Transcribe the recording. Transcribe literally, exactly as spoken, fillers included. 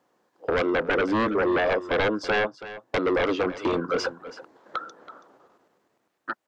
ولا البرازيل ولا فرنسا ولا الأرجنتين مثلا.